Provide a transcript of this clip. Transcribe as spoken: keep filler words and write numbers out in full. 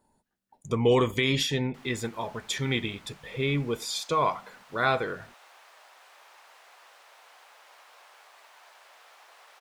The motivation is an opportunity to pay with stock, rather.